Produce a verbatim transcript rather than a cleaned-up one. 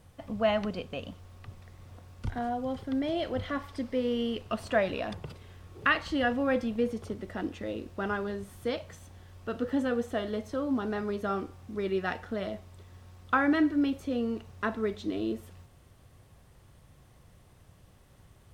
where would it be? Uh, well, for me, it would have to be Australia. Actually, I've already visited the country when I was six, but because I was so little, my memories aren't really that clear. I remember meeting Aborigines